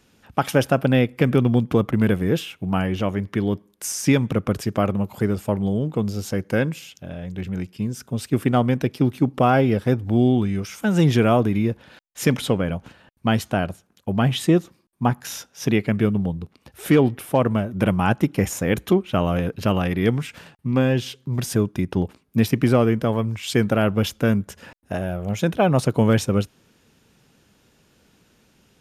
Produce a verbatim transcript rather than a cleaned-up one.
Max Verstappen é campeão do mundo pela primeira vez, o mais jovem piloto de sempre a participar numa corrida de Fórmula um, com dezassete anos, em dois mil e quinze. Conseguiu finalmente aquilo que o pai, a Red Bull e os fãs em geral, diria, sempre souberam. Mais tarde ou mais cedo, Max seria campeão do mundo. Fê-lo de forma dramática, é certo, já lá, já lá iremos, mas mereceu o título. Neste episódio, então, vamos nos centrar bastante, uh, vamos centrar a nossa conversa bastante